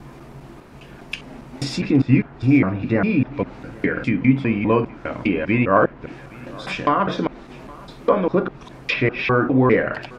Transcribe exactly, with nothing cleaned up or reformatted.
Seeking you here on down here to YouTube logo. Yeah, video art. Stop some on the click share word.